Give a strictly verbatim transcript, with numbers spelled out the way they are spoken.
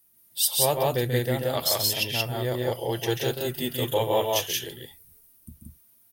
სხვა ტბებიდან აღსანიშნავია ოხოჯა და დიდი ტოტოვარჩელი.